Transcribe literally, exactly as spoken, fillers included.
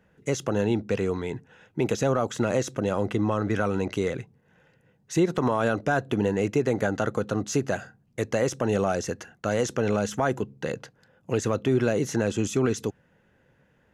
Espanjan imperiumiin, minkä seurauksena espanja onkin maan virallinen kieli. Siirtomaa-ajan päättyminen ei tietenkään tarkoittanut sitä, että espanjalaiset tai espanjalaisvaikutteet olisivat yhdellä itsenäisyysjulistuksella